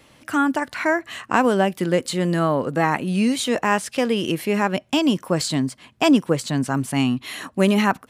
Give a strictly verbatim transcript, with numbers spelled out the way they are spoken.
contact her, I would like to let you know that you should ask Kelly if you have any questions, any questions I'm saying. When you have